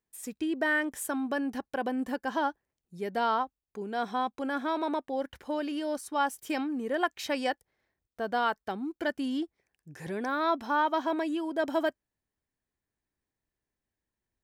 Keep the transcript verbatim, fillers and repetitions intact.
सिटीब्याङ्क्-सम्बन्धप्रबन्धकः यदा पुनः पुनः मम पोर्ट्फ़ोलियोस्वास्थ्यं निरलक्षयत् तदा तं प्रति घृणाभावः मयि उदभवत्।